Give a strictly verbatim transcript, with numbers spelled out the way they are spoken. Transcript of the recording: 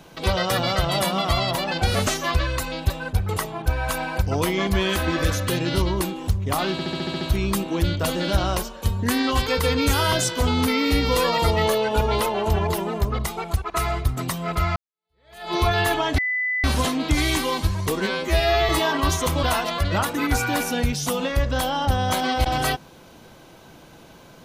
Hoy me pides perdón, que al fin cuenta te das lo que tenías conmigo. Que vuelva yo contigo, porque ya no soportas la tristeza y soledad.